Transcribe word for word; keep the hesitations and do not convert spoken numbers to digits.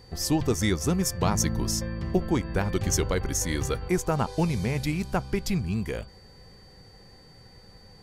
Consultas e exames básicos. O cuidado que seu pai precisa está na Unimed Itapetininga.